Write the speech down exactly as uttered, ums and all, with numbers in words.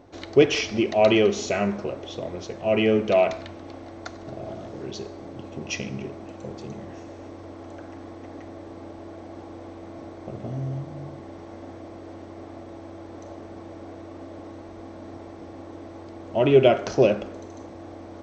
which the audio sound clip. So I'm going to say audio dot, uh, where is it? You can change it. Oh, it's in here. audio dot clip.